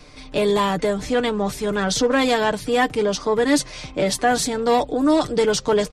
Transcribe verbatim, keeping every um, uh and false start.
en la atención emocional. Subraya García que los jóvenes están siendo uno de los colectivos